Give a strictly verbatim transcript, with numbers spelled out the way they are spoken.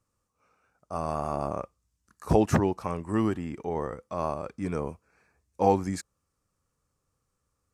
uh, cultural congruity or, uh, you know, all of these